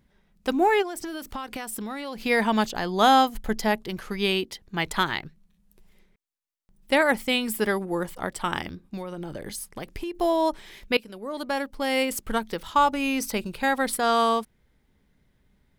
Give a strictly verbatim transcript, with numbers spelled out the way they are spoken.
The more you listen to this podcast, the more you'll hear how much I love, protect, and create my time. There are things that are worth our time more than others, like people, making the world a better place, productive hobbies, taking care of ourselves.